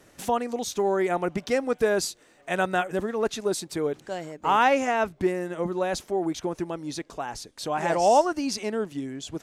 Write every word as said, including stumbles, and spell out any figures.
Funny little story. I'm going to begin with this, and I'm not, never going to let you listen to it. Go ahead, baby. I have been, over the last four weeks, going through my music classic. So I yes. had all of these interviews with